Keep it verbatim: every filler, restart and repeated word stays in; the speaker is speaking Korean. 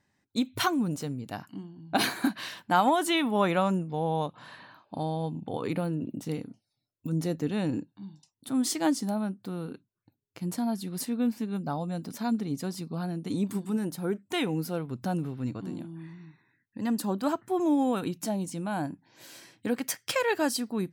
입학 문제입니다. 음. 나머지 뭐 이런 뭐, 어, 뭐 이런 이제 문제들은 음. 좀 시간 지나면 또 괜찮아지고 슬금슬금 나오면 또 사람들이 잊어지고 하는데 이 부분은 절대 용서를 못하는 부분이거든요. 음. 왜냐하면 저도 학부모 입장이지만 이렇게 특혜를 가지고